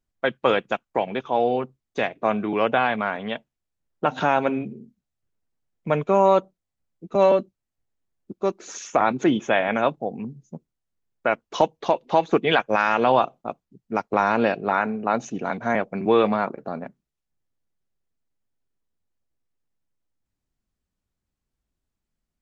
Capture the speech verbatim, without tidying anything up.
ไปเปิดจากกล่องที่เขาแจกตอนดูแล้วได้มาอย่างเงี้ยราคามันมันก็ก็ก็สามสี่แสนนะครับผมแบบท็อปท็อปท็อปสุดนี่หลักล้านแล้วอ่ะแบบหลักล้านเลยอะล้านล้านสี่ล้านห้าอะมันเวอร์มากเลยตอนเนี้ย